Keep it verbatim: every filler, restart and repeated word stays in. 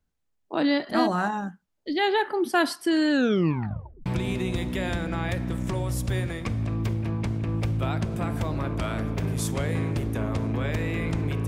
Olha, ah, Olá. já já começaste. Bleeding again, I hit the floor spinning. Backpack on my back, you're swaying me down, weighing me